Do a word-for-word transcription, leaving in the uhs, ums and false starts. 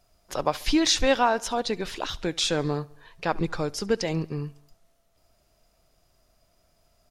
aber viel schwerer als heutige Flachbildschirme, gab Nicole zu bedenken.